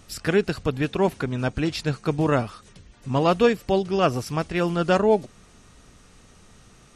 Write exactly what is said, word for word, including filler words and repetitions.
скрытых под ветровками наплечных кобурах. Молодой вполглаза смотрел на дорогу,